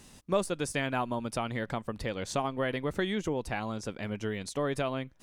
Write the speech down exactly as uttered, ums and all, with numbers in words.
Most of the standout moments on here come from Taylor's songwriting, with her usual talents of imagery and storytelling.